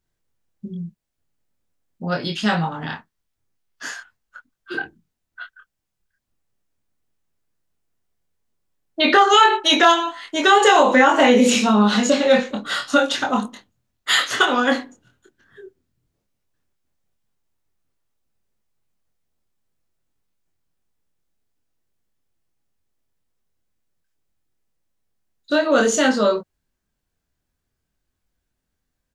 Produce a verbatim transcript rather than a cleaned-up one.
嗯，我一片茫然。你刚刚，你刚，你刚叫我不要在一个地方吗？现在又说我找，那我所以我的线索